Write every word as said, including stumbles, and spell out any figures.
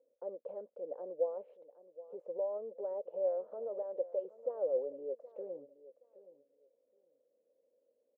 Unkempt and unwashed, his long black hair hung around a face sallow in the extreme.